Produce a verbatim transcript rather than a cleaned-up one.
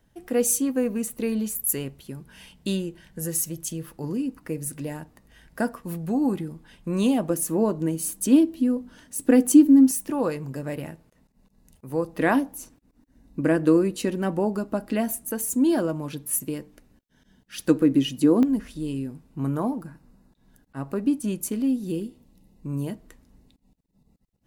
красивой выстроились цепью, и, засветив улыбкой взгляд, как в бурю небо с водной степью с противным строем говорят. Вот рать, бродою Чернобога поклясться смело может свет, что побежденных ею много, а победителей ей нет.